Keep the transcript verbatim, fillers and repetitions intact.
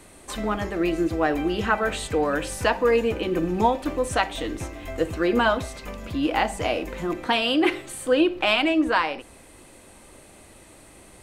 It's one of the reasons why we have our store separated into multiple sections. The three most, P S A, pain, sleep, and anxiety.